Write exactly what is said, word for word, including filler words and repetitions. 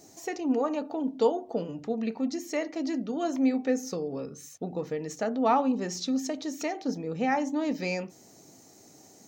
A cerimônia contou com um público de cerca de duas mil pessoas. O governo estadual investiu setecentos mil reais no evento.